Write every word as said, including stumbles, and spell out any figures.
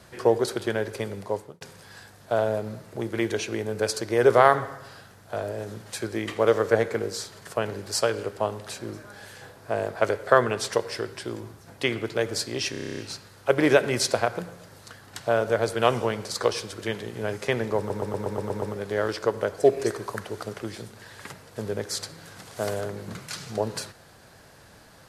progress with the United Kingdom government. Um, we believe there should be an investigative arm um, to the whatever vehicle is finally decided upon to uh, have a permanent structure to deal with legacy issues. I believe that needs to happen. Uh, there has been ongoing discussions between the United Kingdom government and the Irish government. I hope they could come to a conclusion in the next um, month.